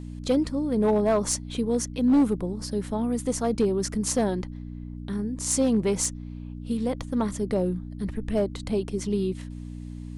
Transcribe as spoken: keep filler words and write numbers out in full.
Gentle in all else, she was immovable so far as this idea was concerned, and, seeing this, he let the matter go and prepared to take his leave.